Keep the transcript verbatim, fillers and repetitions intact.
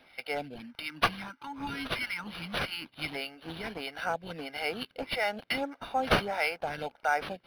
嘅門店即日公開資料顯示，二零二一年下半年起 ，H and M 開始喺大陸大幅